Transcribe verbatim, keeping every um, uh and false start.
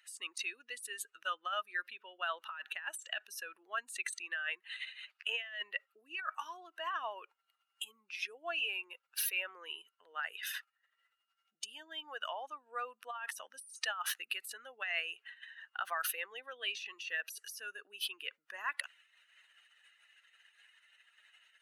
listening to. This is the Love Your People Well podcast, episode one sixty-nine, and we are all about enjoying family life, dealing with all the roadblocks, all the stuff that gets in the way of our family relationships so that we can get back